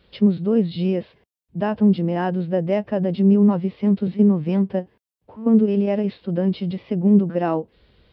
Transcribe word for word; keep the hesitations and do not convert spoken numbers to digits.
últimos dois dias datam de meados da década de mil novecentos e noventa, quando ele era estudante de segundo grau.